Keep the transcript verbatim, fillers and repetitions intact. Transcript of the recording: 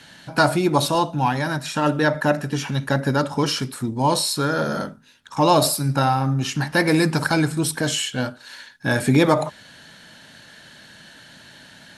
حتى في باصات معينة تشتغل بيها بكارت، تشحن الكارت ده تخش في الباص، آه، خلاص انت مش محتاج ان انت تخلي فلوس كاش آه، في جيبك.